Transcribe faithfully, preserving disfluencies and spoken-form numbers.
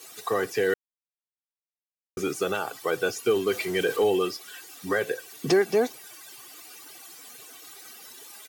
criteria because it's an ad, right? They're still looking at it all as Reddit. There, there's